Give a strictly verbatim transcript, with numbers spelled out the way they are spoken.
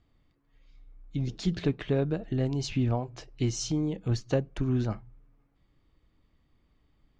Il quitte le club l'année suivante et signe au Stade toulousain.